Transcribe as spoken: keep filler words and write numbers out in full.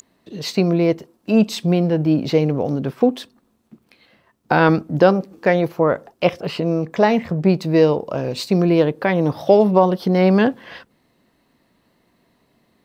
stimuleert iets minder die zenuwen onder de voet. Um, dan kan je voor echt, als je een klein gebied wil uh, stimuleren, kan je een golfballetje nemen.